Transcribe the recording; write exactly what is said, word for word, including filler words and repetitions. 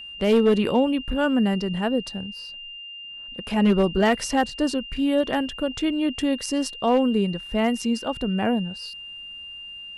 They were the only permanent inhabitants. The cannibal blacks had disappeared and continued to exist only in the fancies of the mariners.